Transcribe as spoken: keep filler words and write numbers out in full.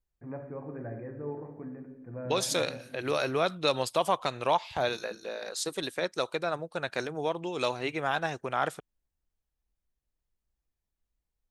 نفسي واخد الاجازه ونروح كلنا، تبقى بص، رحله حلوه. الو- الواد مصطفى كان راح ال- ال- الصيف اللي فات. لو كده انا ممكن اكلمه برضو، لو هيجي معانا هيكون عارف